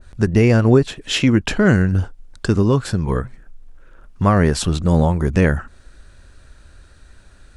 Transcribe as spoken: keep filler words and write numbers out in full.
The day on which she returned to the Luxembourg, Marius was no longer there.